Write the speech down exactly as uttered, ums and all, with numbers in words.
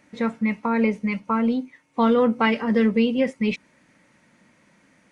of Nepal is Nepali, followed by other various nations.